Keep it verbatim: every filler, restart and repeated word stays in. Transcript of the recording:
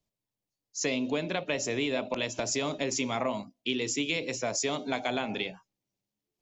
Se encuentra precedida por la estación El Cimarrón y le sigue estación La Calandria.